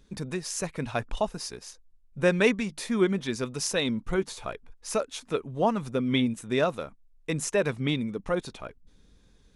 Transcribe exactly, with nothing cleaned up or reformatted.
To this second hypothesis, there may be two images of the same prototype, such that one of them means the other, instead of meaning the prototype.